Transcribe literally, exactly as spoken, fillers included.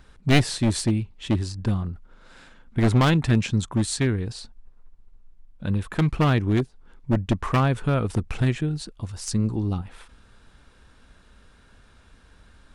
This, you see, she has done, because my intentions grew serious, and if complied with, would deprive her of the pleasures of a single life.